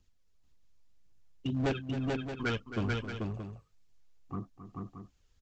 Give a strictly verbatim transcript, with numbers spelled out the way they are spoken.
बिल्कुल बिल्कुल बिल्कुल बिल्कुल।